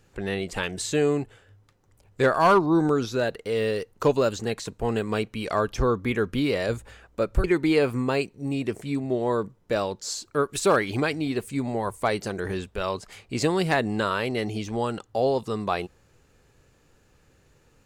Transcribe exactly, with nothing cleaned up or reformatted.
happen anytime soon. There are rumors that uh, Kovalev's next opponent might be Artur Beterbiev, but Beterbiev might need a few more belts, or sorry, he might need a few more fights under his belt. He's only had nine, and he's won all of them by